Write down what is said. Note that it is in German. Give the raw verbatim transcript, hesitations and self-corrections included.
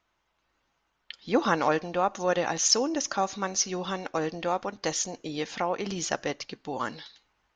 Johann Oldendorp wurde als Sohn des Kaufmanns Johann Oldendorp und dessen Ehefrau Elisabeth geboren.